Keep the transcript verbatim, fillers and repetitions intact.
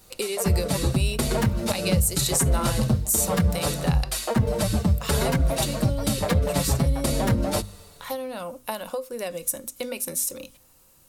It is a good movie. I guess it's just not something that I'm particularly interested in. I don't know. I don't know. Hopefully that makes sense. It makes sense to me.